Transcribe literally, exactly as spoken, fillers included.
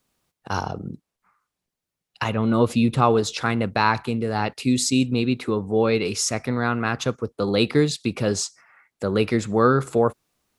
Um, I don't know if Utah was trying to back into that two seed, maybe to avoid a second round matchup with the Lakers, because the Lakers were four